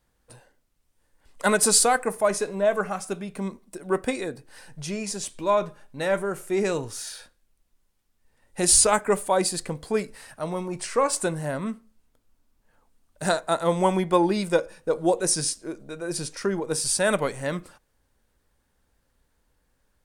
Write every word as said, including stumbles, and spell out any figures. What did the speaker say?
And it's a sacrifice that never has to be com- repeated. Jesus' blood never fails. His sacrifice is complete. And when we trust in him, uh, and when we believe that, that what this is, that this is true, what this is saying about him,